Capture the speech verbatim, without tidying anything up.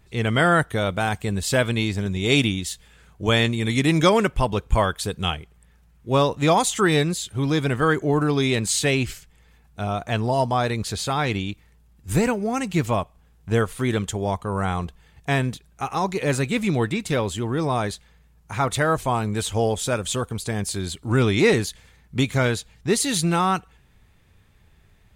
in America back in the seventies and in the eighties when, you know, you didn't go into public parks at night. Well, the Austrians, who live in a very orderly and safe uh, and law-abiding society, they don't want to give up their freedom to walk around. And I'll get, as I give you more details, you'll realize how terrifying this whole set of circumstances really is, because this is not